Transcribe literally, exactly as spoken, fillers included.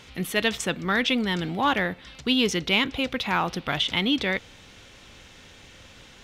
Instead of submerging them in water, we use a damp paper towel to brush any dirt